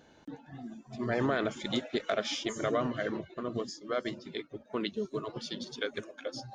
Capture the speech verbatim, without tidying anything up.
Mpayimana Philippe arashimira abamuhaye umukono bose babigiriye gukunda igihugu no gushyigikira demokarasi.